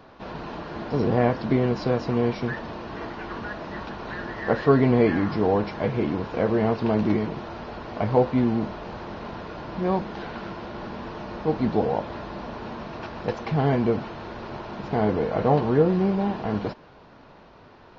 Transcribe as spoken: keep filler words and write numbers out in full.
Does it have to be an assassination? I friggin' hate you, George. I hate you with every ounce of my being. I hope you... You know... Hope you blow up. That's kind of... That's kind of it. I don't really mean that. I'm just...